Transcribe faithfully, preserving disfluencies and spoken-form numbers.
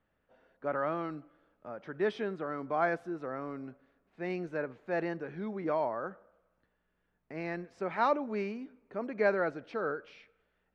got our own uh, traditions, our own biases, our own things that have fed into who we are. And so how do we come together as a church